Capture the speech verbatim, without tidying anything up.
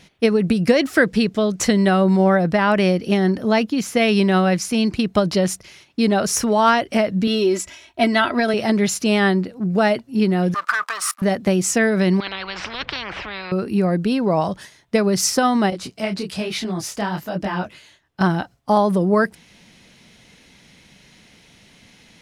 it would be good for people to know more about it. And like you say, you know, I've seen people just, you know, swat at bees and not really understand what, you know, the purpose that they serve. And when I was looking through your B-roll, there was so much educational stuff about uh, all the work